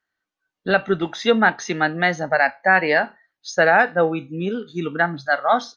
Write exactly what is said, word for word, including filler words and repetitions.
La producció màxima admesa per hectàrea serà de huit mil quilograms d'arròs